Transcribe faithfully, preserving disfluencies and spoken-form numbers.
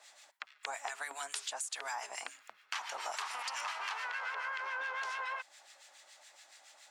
where everyone's just arriving at the Love Hotel.